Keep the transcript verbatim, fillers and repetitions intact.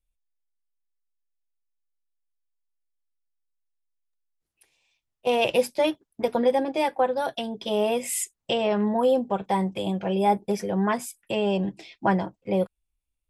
Eh, estoy de, completamente de acuerdo en que es eh, muy importante, en realidad es lo más, eh, bueno, la